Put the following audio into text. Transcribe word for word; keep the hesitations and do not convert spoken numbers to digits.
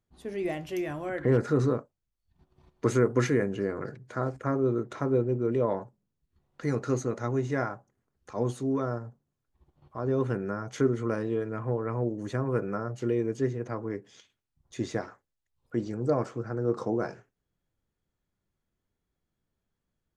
就是原汁原味的，很有特色。不是不是原汁原味，它它的它的那个料很有特色，它会下桃酥啊、花椒粉呐、吃得出来就，然后然后五香粉呐、之类的这些，它会去下，会营造出它那个口感。